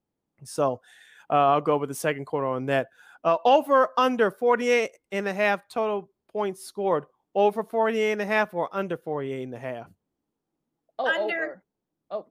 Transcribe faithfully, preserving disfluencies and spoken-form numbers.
So uh, I'll go with the second quarter on that. Uh, over under forty-eight and a half total points scored. Over forty-eight and a half or under forty-eight and a half? Oh, under. Over. Oh,